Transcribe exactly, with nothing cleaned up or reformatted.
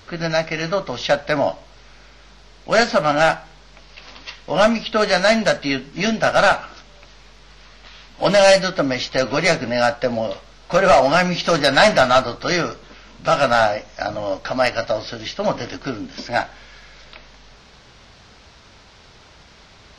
苦でなけれどとおっしゃっても、親様が拝み祈祷じゃないんだって言うんだから、お願い勤めしてご利益願っても、これは拝み祈祷じゃないんだなどというバカなあの構え方をする人も出てくるんですが、